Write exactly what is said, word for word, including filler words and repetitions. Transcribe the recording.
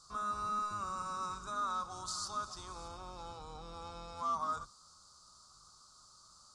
من ذا غصة وعذاب